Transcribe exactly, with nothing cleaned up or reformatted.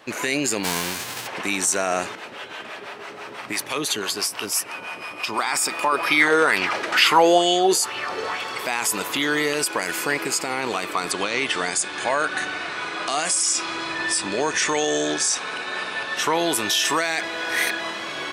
things among these uh, these posters. This this Jurassic Park here, and Trolls, Fast and the Furious, Bride of Frankenstein, Life Finds a Way, Jurassic Park, Us, some more Trolls, Trolls and Shrek.